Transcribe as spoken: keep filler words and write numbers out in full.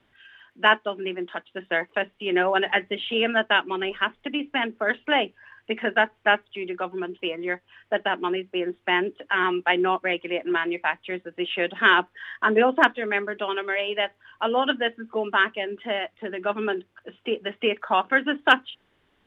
that doesn't even touch the surface, you know, and it's a shame that that money has to be spent firstly, because that's that's due to government failure, that that money's being spent um, by not regulating manufacturers as they should have. And we also have to remember, Donna Marie, that a lot of this is going back into to the government, state, the state coffers as such.